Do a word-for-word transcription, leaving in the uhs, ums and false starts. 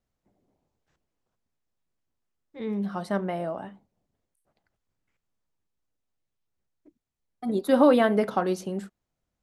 嗯，好像没有哎。那你最后一样你得考虑清楚。